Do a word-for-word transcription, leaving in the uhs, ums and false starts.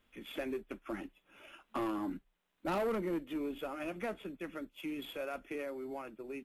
You can send it to print. Um, now what I'm going to do is, uh, I've got some different cues set up here. We want to delete